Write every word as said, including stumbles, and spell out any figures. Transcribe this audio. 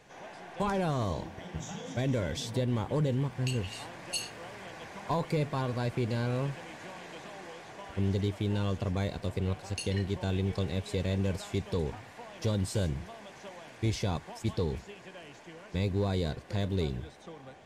Final Randers Denmark. Oh Denmark Randers. Oke, partai final menjadi final terbaik atau final kesekian kita. Lincoln F C Randers Vito, Johnson, Bishop, Vito, Maguire, Tabling,